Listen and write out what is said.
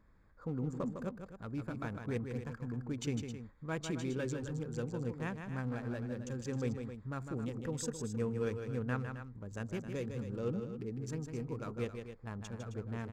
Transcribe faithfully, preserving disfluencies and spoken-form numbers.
không đúng phẩm cấp, vi phạm bản quyền, khai thác không đúng quy trình và chỉ vì lợi dụng thương hiệu giống của người khác mang lại lợi nhuận cho riêng mình mà phủ nhận công sức của nhiều người nhiều năm và gián tiếp gây ảnh hưởng lớn đến danh tiếng của gạo Việt, làm cho gạo Việt Nam